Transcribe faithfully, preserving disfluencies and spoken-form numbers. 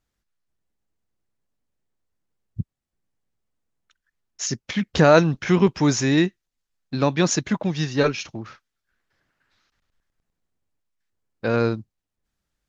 C'est plus calme, plus reposé. L'ambiance est plus conviviale, je trouve. Euh,